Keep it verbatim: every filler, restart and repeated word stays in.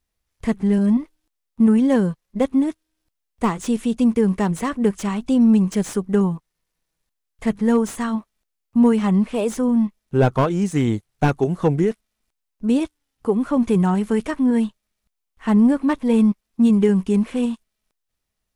Thật lớn, núi lở, đất nứt. Tạ Chi Phi tinh tường cảm giác được trái tim mình chợt sụp đổ. Thật lâu sau, môi hắn khẽ run. Là có ý gì, ta cũng không biết. Biết, cũng không thể nói với các ngươi. Hắn ngước mắt lên, nhìn Đường Kiến Khê.